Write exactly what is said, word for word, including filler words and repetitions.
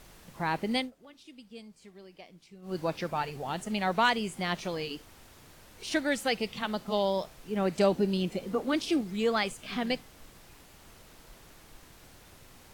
crap. And then once you begin to really get in tune with what your body wants, I mean, our bodies naturally, sugar is like a chemical, you know, a dopamine, but once you realize chemic